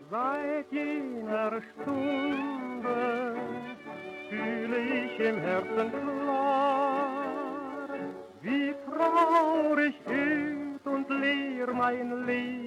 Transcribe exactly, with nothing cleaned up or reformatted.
Seit jener Stunde fühle ich im Herzen klar, wie traurig, öd und leer mein Leben